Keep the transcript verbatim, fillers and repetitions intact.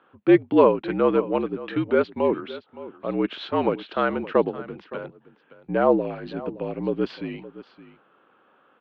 Big blow to know that one of the two best motors, on which so much time and trouble had been spent, now lies at the bottom of the sea.